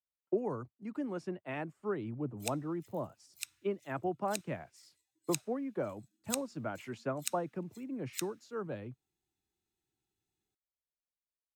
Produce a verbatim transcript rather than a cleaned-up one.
Or you can listen ad-free with Wondery Plus in Apple Podcasts. Before you go, tell us about yourself by completing a short survey